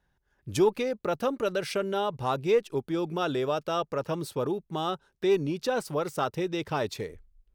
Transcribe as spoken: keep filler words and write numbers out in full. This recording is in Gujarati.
જો કે, પ્રથમ પ્રદર્શનના ભાગ્યે જ ઉપયોગમાં લેવાતા પ્રથમ સ્વરૂપમાં તે નીચા સ્વર સાથે દેખાય છે.